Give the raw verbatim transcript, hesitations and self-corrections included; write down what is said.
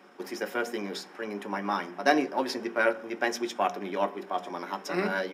which is the first thing that springs into my mind. But then it obviously dep depends which part of New York, which part of Manhattan. Mm-hmm. uh,